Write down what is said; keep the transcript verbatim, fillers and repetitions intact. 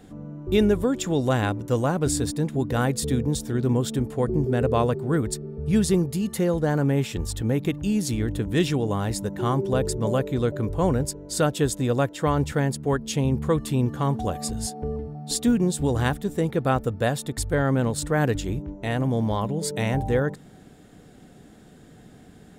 In the virtual lab, the lab assistant will guide students through the most important metabolic routes using detailed animations to make it easier to visualize the complex molecular components such as the electron transport chain protein complexes. Students will have to think about the best experimental strategy, animal models, and their